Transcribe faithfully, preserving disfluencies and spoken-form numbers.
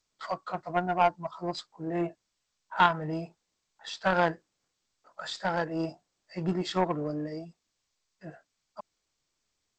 أفكر طب أنا بعد ما أخلص الكلية هعمل إيه؟ هشتغل، طب أشتغل إيه؟ هيجيلي شغل ولا إيه؟